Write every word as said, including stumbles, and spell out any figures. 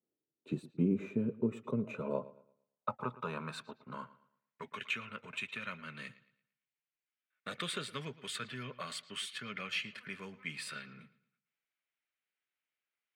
či spíše už skončilo a proto je mi smutno. Pokrčil neurčitě rameny. Na to se znovu posadil a spustil další tklivou píseň.